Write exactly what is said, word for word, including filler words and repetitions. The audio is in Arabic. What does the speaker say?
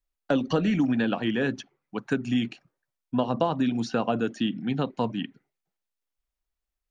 القليل من العلاج والتدليك مع بعض المساعدة من الطبيب.